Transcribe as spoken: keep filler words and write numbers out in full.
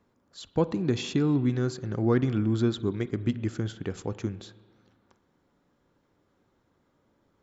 Spotting the shale winners and avoiding the losers will make a big difference to their fortunes.